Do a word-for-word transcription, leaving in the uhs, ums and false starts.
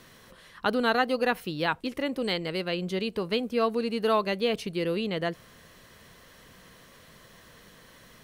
Ad una radiografia, il trentunenne aveva ingerito venti ovuli di droga, dieci di eroina ed altri